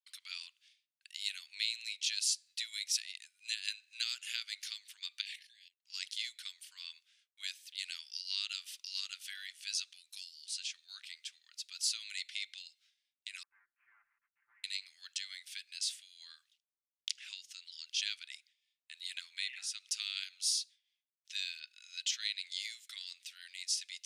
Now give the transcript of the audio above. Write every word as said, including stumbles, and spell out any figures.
about, you know, mainly just doing, say, and not having come from a background like you come from with, you know, a lot of, a lot of very visible goals that you're working towards. But so many people, you know, training or doing fitness for health and longevity. And, you know, maybe sometimes the, the training you've gone through needs to be